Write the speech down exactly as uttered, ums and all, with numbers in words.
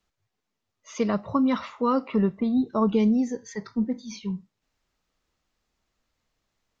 C'est la première fois que le pays organise cette compétition.